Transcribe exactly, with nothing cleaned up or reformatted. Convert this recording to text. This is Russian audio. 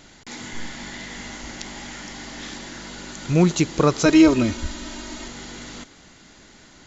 мультик про царевны.